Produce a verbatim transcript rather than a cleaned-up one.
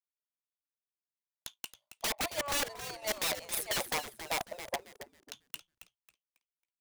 ọ bụghị mmadụ niile ma isi afọ ọfụma.